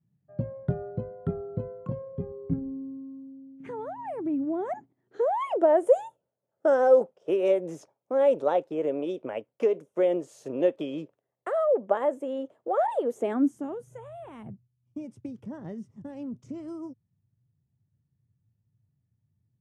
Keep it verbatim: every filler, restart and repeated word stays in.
Hello, everyone. Hi, Buzzy. Oh, kids, I'd like you to meet my good friend Snooky. Oh, Buzzy, why do you sound so sad? It's because I'm too